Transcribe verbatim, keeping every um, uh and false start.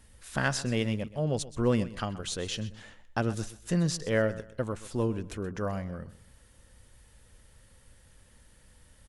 fascinating and almost brilliant conversation out of the thinnest air that ever floated through a drawing room.